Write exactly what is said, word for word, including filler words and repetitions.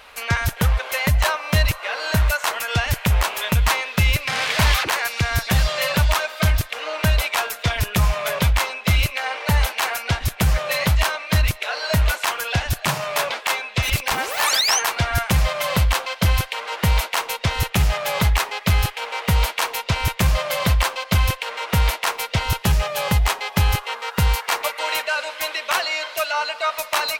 top Pali